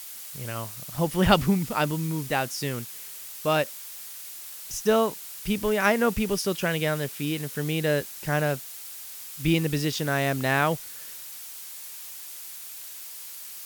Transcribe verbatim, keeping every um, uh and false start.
You know, hopefully I'll be, I'll be moved out soon. But still, people, I know people still trying to get on their feet. And for me to kind of be in the position I am now,